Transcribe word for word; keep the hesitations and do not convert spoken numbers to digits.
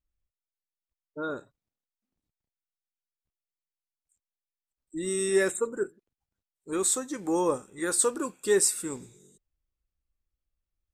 Ah, e é sobre. Eu sou de boa. E é sobre o que esse filme?